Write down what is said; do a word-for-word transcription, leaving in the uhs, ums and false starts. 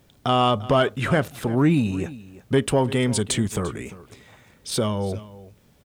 Uh, but you have three Big twelve games at two thirty. So